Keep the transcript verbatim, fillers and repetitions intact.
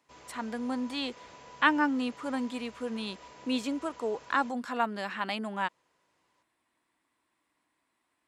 सानदोंमोन दि आं आंनि फोरोंगिरिफोरनि मिजिंफोरखौ आबुं खालामनो हानाय नङा।